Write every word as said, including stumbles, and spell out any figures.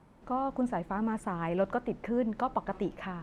ก็คุณสายฟ้ามาสายรถก็ติดขึ้นก็ปกติค่ะ